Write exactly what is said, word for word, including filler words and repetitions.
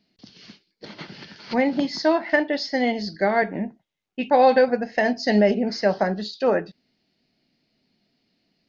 When he saw Henderson in his garden, he crawled over the fence and made himself understood.